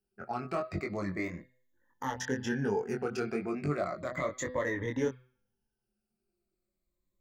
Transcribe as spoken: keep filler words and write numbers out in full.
অন্তর থেকে বলবেন। আজকের জন্য এ পর্যন্তই বন্ধুরা, দেখা হচ্ছে পরের ভিডিও।